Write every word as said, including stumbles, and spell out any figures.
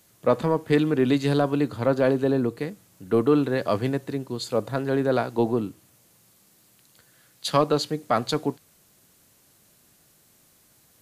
प्रथम film release होला बोली घर जालीदेले लोके डोडुल रे अभिनेत्री को श्रद्धांजलि देला गुगुल। छह दशमिक पांच कोटी